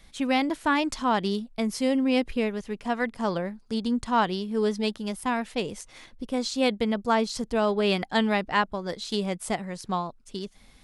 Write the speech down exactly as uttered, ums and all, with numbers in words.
She ran to find Toddy and soon reappeared with recovered color, leading Toddy, who was making a sour face because she had been obliged to throw away an unripe apple that she had set her small teeth.